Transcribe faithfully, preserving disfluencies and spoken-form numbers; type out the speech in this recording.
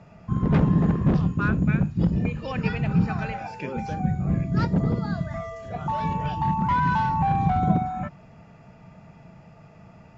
Oh, pak, pak. Ikaw, hindi ba nabisa ka rin? Excuse me.